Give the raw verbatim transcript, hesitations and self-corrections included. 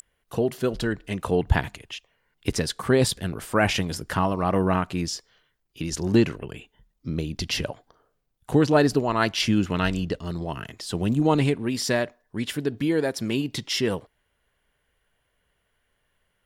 cold filtered and cold packaged. It's as crisp and refreshing as the Colorado Rockies. It is literally made to chill. Coors Light is the one I choose when I need to unwind. So when you want to hit reset, reach for the beer that's made to chill.